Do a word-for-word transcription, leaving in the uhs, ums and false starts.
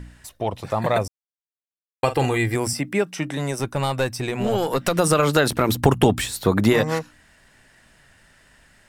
спорта там раз. Потом и велосипед чуть ли не законодатели. Ну, тогда зарождались прям спортобщества, где...